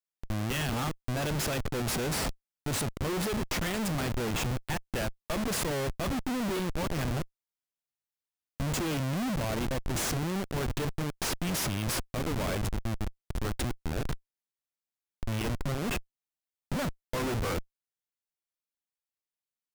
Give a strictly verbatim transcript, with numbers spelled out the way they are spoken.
Yeah, metempsychosis, the supposed transmigration at death of the soul of a human being or animal into a new body of the same or different species, otherwise referred to as reincarnation or rebirth.